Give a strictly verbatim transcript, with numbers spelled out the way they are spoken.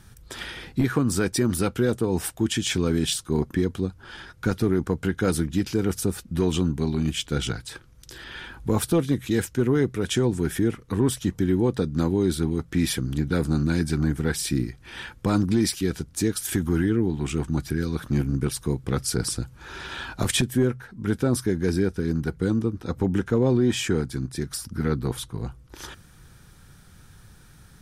Их он затем запрятывал в куче человеческого пепла, которую по приказу гитлеровцев должен был уничтожать. Во вторник я впервые прочел в эфир русский перевод одного из его писем, недавно найденный в России. По-английски этот текст фигурировал уже в материалах Нюрнбергского процесса. А в четверг британская газета «Индепендент» опубликовала еще один текст Городовского.